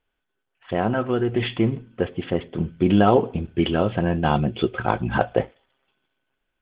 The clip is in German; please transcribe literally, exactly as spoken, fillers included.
Ferner wurde bestimmt, dass die Festung Pillau in Pillau seinen Namen zu tragen hatte.